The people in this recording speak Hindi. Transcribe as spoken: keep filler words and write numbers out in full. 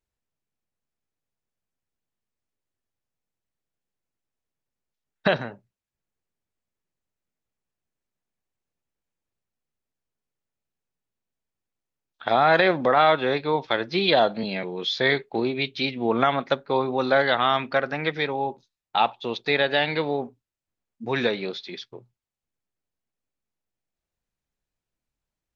हाँ, अरे बड़ा जो है कि वो फर्जी आदमी है, वो उससे कोई भी चीज बोलना मतलब कि वो भी बोल रहा है कि हाँ हम कर देंगे, फिर वो आप सोचते ही रह जाएंगे, वो भूल जाइए उस चीज को।